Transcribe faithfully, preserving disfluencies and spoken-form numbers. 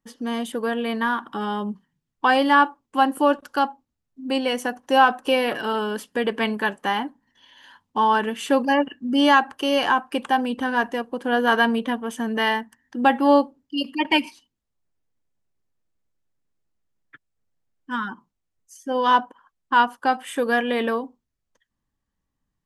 उसमें शुगर लेना। ऑयल आप वन फोर्थ कप भी ले सकते हो, आपके अ, उस पर डिपेंड करता है। और शुगर भी आपके, आप कितना मीठा खाते हो, आपको थोड़ा ज्यादा मीठा पसंद है तो बट वो केक का टेक्स हाँ, सो आप हाफ कप शुगर ले लो।